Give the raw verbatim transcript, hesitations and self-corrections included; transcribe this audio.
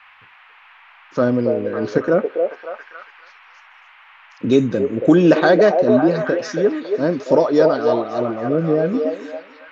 فاهم ال- الفكره؟ جدا، وكل حاجه كان ليها تاثير، فاهم، في رايي انا على على العموم يعني.